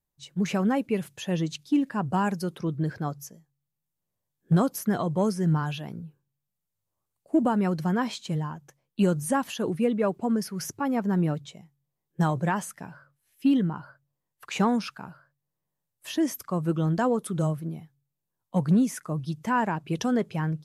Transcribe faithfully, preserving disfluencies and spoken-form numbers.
musiał najpierw przeżyć kilka bardzo trudnych nocy. Nocne obozy marzeń. Kuba miał dwanaście lat i od zawsze uwielbiał pomysł spania w namiocie. Na obrazkach, w filmach, w książkach. Wszystko wyglądało cudownie. Ognisko, gitara, pieczone pianki.